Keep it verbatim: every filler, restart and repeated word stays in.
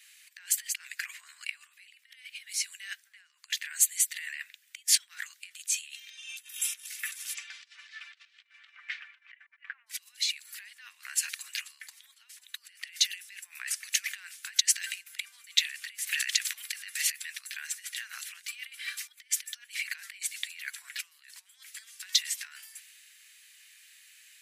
Astăzi, la microfonul Eurovelibre, emisiunea Dialoguri Transnistrene, din sumarul ediției. Moldova și Ucraina au lansat controlul comun la punctul de trecere Pervomaisk-Buciurgan, acesta fiind primul din cele treisprezece puncte de pe segmentul transnistrean al frontierei, unde este planificată instituirea controlului comun în acest an.